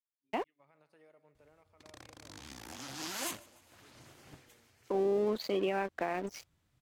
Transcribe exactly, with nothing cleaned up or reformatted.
¿Eh? Bajando hasta llegar a Punta Arenas, ojalá. Uh, sería bacán.